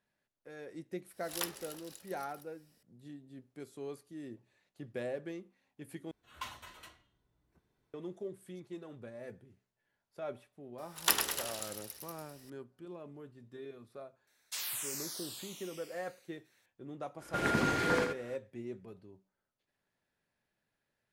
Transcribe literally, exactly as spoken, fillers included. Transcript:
é, e ter que ficar aguentando piada de, de pessoas que, que bebem e ficam. Eu não confio em quem não bebe. Sabe? Tipo, ah, cara, pá, meu, pelo amor de Deus, sabe? Tipo, eu não confio em quem não bebe. É, porque não dá pra saber se é bêbado.